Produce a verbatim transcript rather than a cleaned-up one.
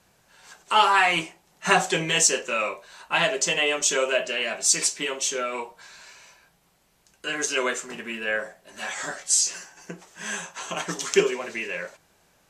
I have to miss it though. I have a ten A M show that day, I have a six P M show. There's no way for me to be there, and that hurts. I really want to be there.